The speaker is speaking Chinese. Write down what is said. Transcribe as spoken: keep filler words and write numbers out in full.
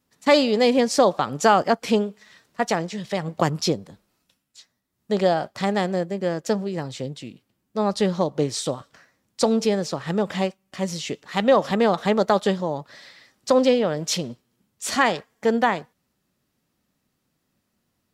蔡宜瑜那天受访，你知道要听他讲一句非常关键的，那个台南的那个正副议长选举弄到最后被刷，中间的时候还没有开开始选，还没有还没有还没有到最后哦，中间有人请蔡跟赖